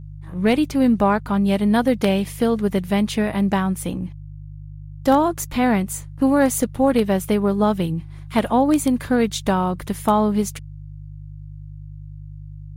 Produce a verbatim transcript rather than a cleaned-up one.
ready to embark on yet another day filled with adventure and bouncing. Dog's parents, who were as supportive as they were loving, had always encouraged Dog to follow his dreams.